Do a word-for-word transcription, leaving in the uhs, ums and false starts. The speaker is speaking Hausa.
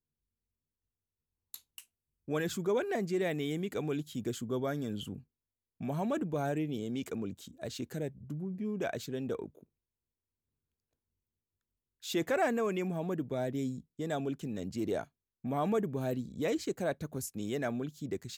Wane shugaban Najeriya ne ya miƙa mulki ga shugaban yanzu? Muhammadu Buhari ne ya miƙa mulki a shekarar dubu biyu da ashirin da uku. Shekara nawa ne Muhammadu Buhari ya yi yana mulkin Najeriya? Muhammadu Buhari ya yi shekara takwas ne yana mulki daga